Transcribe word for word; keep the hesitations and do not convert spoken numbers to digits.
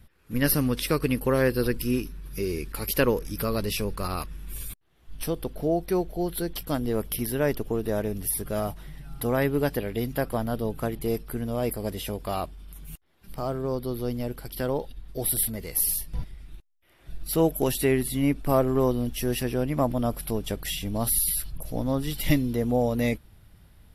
皆さんも近くに来られたとき、えー、柿太郎いかがでしょうか。ちょっと公共交通機関では来づらいところであるんですが、ドライブがてらレンタカーなどを借りて来るのはいかがでしょうか。パールロード沿いにある柿太郎、おすすめです。そうこうしているうちにパールロードの駐車場に間もなく到着します。この時点でもうね、